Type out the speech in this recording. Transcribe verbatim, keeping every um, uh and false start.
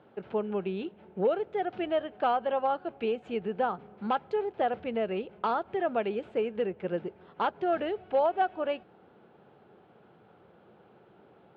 பொன்முடி ஒரு தரப்பினருக்கு ஆதரவாக பேசியதுதான் மற்றொரு தரப்பினரை ஆத்திரமடைய செய்திருக்கிறது. அத்தோடு போதாக்குறை